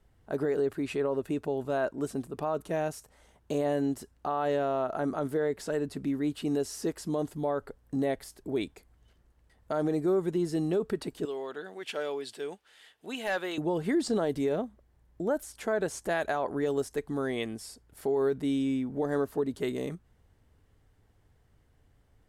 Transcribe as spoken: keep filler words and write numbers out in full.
I greatly appreciate all the people that listen to the podcast, and I, uh, I'm, I'm very excited to be reaching this six-month mark next week. I'm going to go over these in no particular order, which I always do. We have a, well, here's an idea. Let's try to stat out realistic Marines for the Warhammer forty K game.